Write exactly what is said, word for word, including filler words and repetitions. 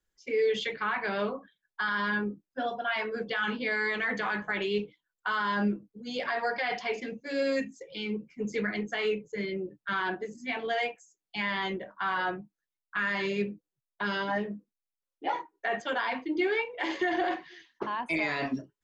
to Chicago, um, Philip and I moved down here, and our dog Freddie. Um, we I work at Tyson Foods in consumer insights and um, business analytics, and um, I uh, yeah, that's what I've been doing. Awesome. And